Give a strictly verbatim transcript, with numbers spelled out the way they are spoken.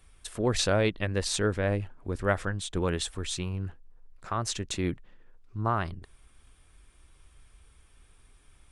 Foresight and this survey, with reference to what is foreseen, constitute mind.